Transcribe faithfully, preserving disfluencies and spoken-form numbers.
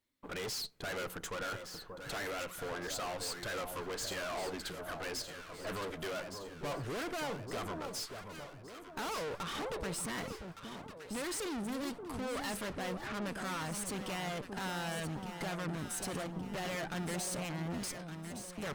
companies, talking about it for Twitter, talking about it for yourselves, talking about it for Wistia, all these different companies. Everyone can do it. But what about governments? Oh, one hundred percent. There's a really cool effort that I've come across to get um, governments to like better understand their